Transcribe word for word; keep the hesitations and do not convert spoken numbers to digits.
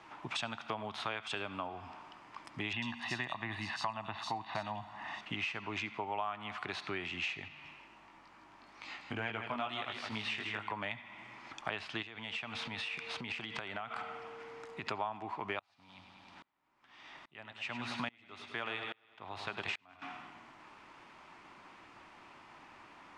upřen k tomu, co je přede mnou. Běžím k cíli, abych získal nebeskou cenu, jíž je boží povolání v Kristu Ježíši. Kdo je dokonalý, ať smýšlí jako my, a jestliže v něčem smýšlíte jinak, i to vám Bůh objasní. Jen k čemu jsme již dospěli, toho se držme.